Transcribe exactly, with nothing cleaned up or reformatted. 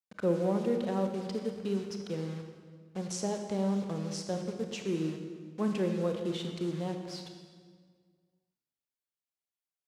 Ko wandered out into the fields again and sat down on the stump of a tree, wondering what he should do next.